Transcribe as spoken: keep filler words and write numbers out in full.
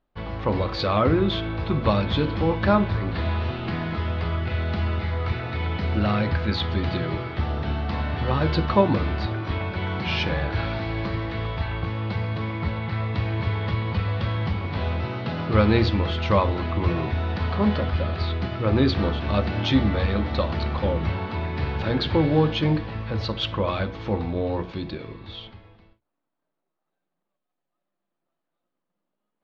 from luxurious to budget or camping. Like this video, write a comment, share. Ranismos Travel Guru. Contact us ranismos at gmail dot com. Thanks for watching and subscribe for more videos.